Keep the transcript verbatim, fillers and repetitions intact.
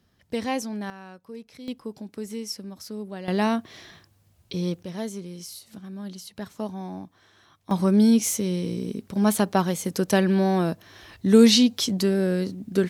Pérez, on a coécrit, co-composé ce morceau, voilà. Et Pérez, il est vraiment, il est super fort en, en remix. Et pour moi, ça paraissait totalement euh, logique de, de,